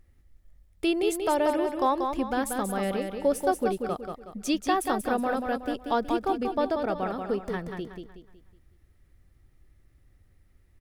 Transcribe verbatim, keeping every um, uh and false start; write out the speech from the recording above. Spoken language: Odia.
ତିନି ସ୍ତରରୁ କମ୍ ଥିବା ସମୟରେ କୋଷଗୁଡ଼ିକ ଜିକା ସଂକ୍ରମଣ ପ୍ରତି ଅଧିକ ବିପଦପ୍ରବଣ ହୋଇଥାନ୍ତି ।